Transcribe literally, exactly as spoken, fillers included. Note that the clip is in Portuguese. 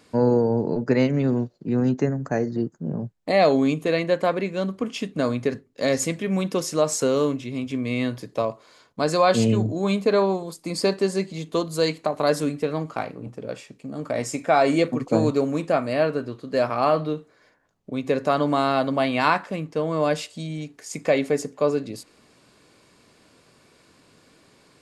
O, o Grêmio e o Inter não caem de jeito nenhum. É, o Inter ainda tá brigando por título, né? O Inter é sempre muita oscilação de rendimento e tal. Mas eu acho que o Sim. o Inter, eu tenho certeza que de todos aí que tá atrás, o Inter não cai. O Inter eu acho que não cai. Se cair é Não porque o- cai. deu muita merda, deu tudo errado. O Inter tá numa, numa nhaca, então eu acho que se cair vai ser por causa disso.